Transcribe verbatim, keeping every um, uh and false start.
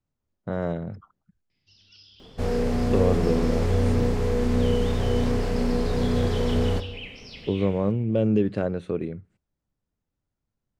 Ha, doğru doğru haklısın. O zaman ben de bir tane sorayım.